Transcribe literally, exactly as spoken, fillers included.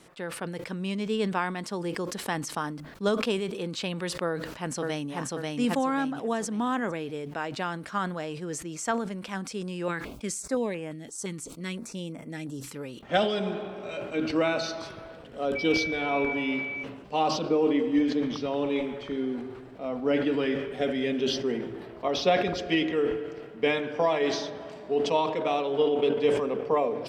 from the Community Environmental Legal Defense Fund, located in Chambersburg, Pennsylvania. Pennsylvania. The forum was moderated by John Conway, who is the Sullivan County, New York historian since nineteen ninety-three. Helen uh, addressed uh, just now the possibility of using zoning to uh, regulate heavy industry. Our second speaker, Ben Price, will talk about a little bit different approach.